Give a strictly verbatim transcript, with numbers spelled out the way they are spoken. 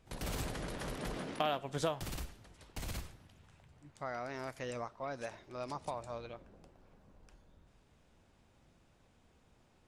Ahora, por pesado. Paga, venga, es que llevas cohetes. Lo demás para vosotros.